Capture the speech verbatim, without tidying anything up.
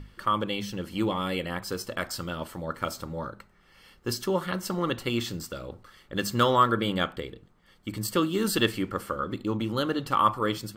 combination of U I and access to X M L for more custom work. This tool had some limitations though, and it's no longer being updated. You can still use it if you prefer, but you'll be limited to operations